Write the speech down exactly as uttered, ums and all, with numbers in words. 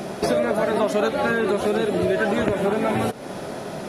যশোরের যশোরের এটা দিয়ে যশোরের নাম্বার